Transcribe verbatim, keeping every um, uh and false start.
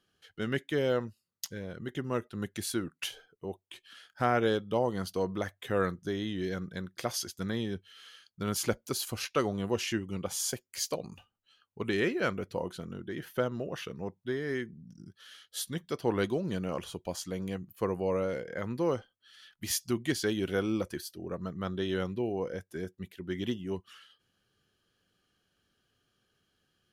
Men mycket, eh, mycket mörkt och mycket surt. Och här är dagens då Blackcurrant, det är ju en, en klassisk. Den är ju, när den släpptes första gången var tjugohundrasexton. Och det är ju ändå ett tag sedan nu, det är fem år sedan. Och det är snyggt att hålla igång en öl så pass länge för att vara ändå... Visst, Dugges är ju relativt stora, men, men det är ju ändå ett, ett mikrobryggeri. Och